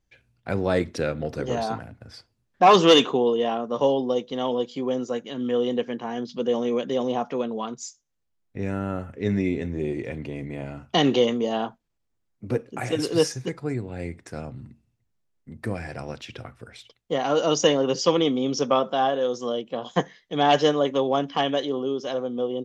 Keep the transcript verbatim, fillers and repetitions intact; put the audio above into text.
I liked uh, Multiverse yeah. of Madness. That was really cool. Yeah, the whole like you know like he wins like a million different times, but they only they only have to win once. Yeah, in the in the end game, yeah. End game, yeah. But I it's, specifically this, liked. Um, go ahead, I'll let you talk first. Yeah, I, I was saying like there's so many memes about that. It was like uh, imagine like the one time that you lose out of a million